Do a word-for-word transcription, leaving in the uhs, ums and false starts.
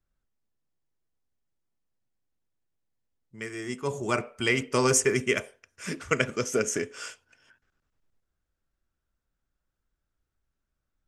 Me dedico a jugar Play todo ese día. Una cosa así.